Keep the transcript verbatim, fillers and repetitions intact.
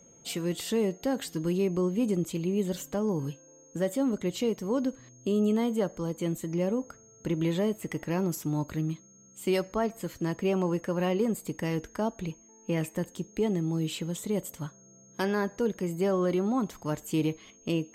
Чивает шею так, чтобы ей был виден телевизор в столовой. Затем выключает воду и, не найдя полотенца для рук, приближается к экрану с мокрыми. С ее пальцев на кремовый ковролин стекают капли и остатки пены моющего средства. Она только сделала ремонт в квартире и,